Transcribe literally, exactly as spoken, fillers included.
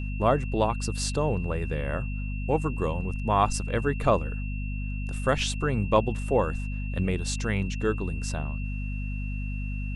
Large blocks of stone lay there, overgrown with moss of every color. The fresh spring bubbled forth and made a strange gurgling sound.